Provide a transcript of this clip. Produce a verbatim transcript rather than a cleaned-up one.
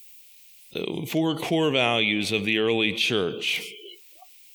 four core values of the early church.